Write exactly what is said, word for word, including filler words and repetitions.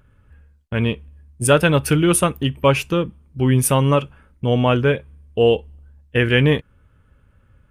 Hani zaten hatırlıyorsan ilk başta bu insanlar normalde o evreni